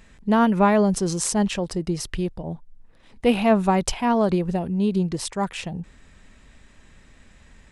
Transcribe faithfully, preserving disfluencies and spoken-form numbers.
Nonviolence is essential to these people. They have vitality without needing destruction.